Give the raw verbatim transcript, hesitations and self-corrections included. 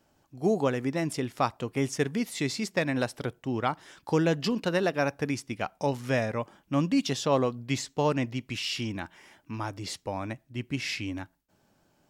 Google evidenzia il fatto che il servizio esiste nella struttura con l'aggiunta della caratteristica, ovvero non dice solo dispone di piscina, ma dispone di piscina.